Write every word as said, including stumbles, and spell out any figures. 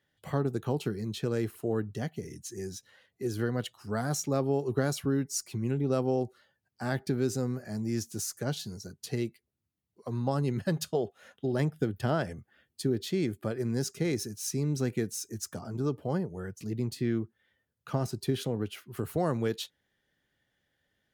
part of the culture in Chile for decades is is very much grass level, grassroots, community level activism, and these discussions that take a monumental length of time to achieve. But in this case, it seems like it's it's gotten to the point where it's leading to constitutional reform, which